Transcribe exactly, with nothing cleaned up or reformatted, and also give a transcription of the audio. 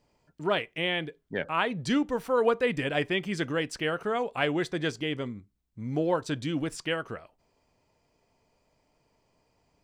Right. And yeah. I do prefer what they did. I think he's a great Scarecrow. I wish they just gave him more to do with Scarecrow.